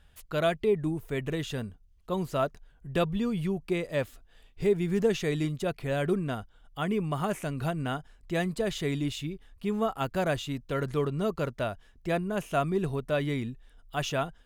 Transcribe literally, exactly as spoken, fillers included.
karate do federation कंसात W you K F हे विविध शैलींच्या खेळाडूंना आणि महासंघांना त्यांच्या शैलीशी किंवा आकाराशी तडजोड न करता त्यांना सामील होता येईल अशा